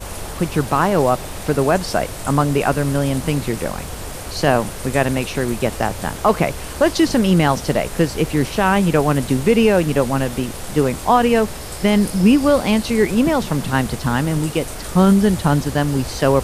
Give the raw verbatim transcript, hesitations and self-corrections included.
put your bio up for the website among the other million things you're doing. So we got to make sure we get that done. Okay, let's do some emails today, because if you're shy and you don't want to do video and you don't want to be doing audio, then we will answer your emails from time to time, and we get tons and tons of them. We so appreciate